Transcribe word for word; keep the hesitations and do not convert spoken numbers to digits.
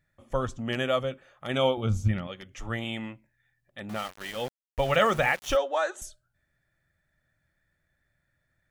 first minute of it. I know it was, you know, like a dream and not real. But whatever that show was,